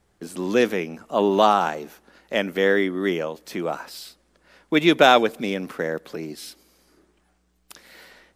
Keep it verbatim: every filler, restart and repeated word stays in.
is living, alive, and very real to us. Would you bow with me in prayer, please?